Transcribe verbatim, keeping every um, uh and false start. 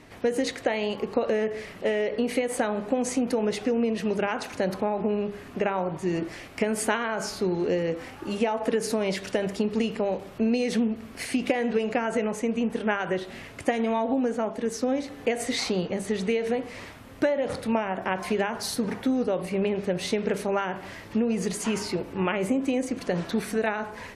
Mas as que têm uh, uh, infecção com sintomas pelo menos moderados, portanto com algum grau de cansaço uh, e alterações, portanto que implicam, mesmo ficando em casa e não sendo internadas, que tenham algumas alterações, essas sim, essas devem, para retomar a atividade, sobretudo, obviamente, estamos sempre a falar no exercício mais intenso e, portanto, o federado